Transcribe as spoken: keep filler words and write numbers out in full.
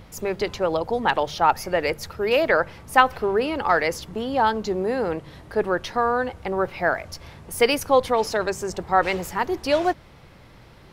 moved it to a local metal shop so that its creator, South Korean artist Bi Young Daemun, could return and repair it. The city's Cultural Services Department has had to deal with